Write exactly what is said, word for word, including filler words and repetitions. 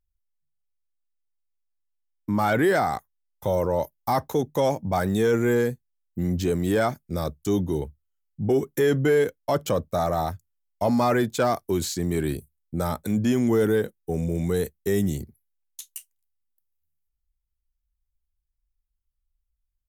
Maria kọrọ akụkọ banyere njem ya na Togo, bụ ebe ọ chọtara ọmarịcha osimiri na ndị nwere omume enyi.